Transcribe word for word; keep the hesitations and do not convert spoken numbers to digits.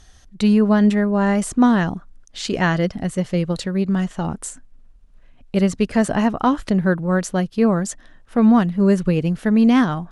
"Do you wonder why I smile?" she added, as if able to read my thoughts. "It is because I have often heard words like yours from one who is waiting for me now."